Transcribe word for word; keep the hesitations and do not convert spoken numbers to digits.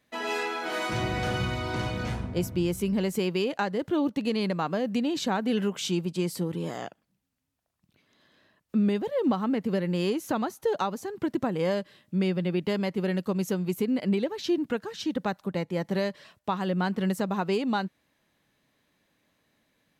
S B S Sinhala සේවයේ අද ප්‍රවෘත්තිගෙනන මම දිනේෂා දිල්රුක්ෂී විජේසූරිය. මෙවර මහ මැතිවරණයේ සමස්ත අවසන් ප්‍රතිඵලය මේ වන විට මැතිවරණ කොමිසම් විසින් නිල වශයෙන් ප්‍රකාශයට පත් කොට ඇති අතර පහළ මන්ත්‍රණ සභාවේ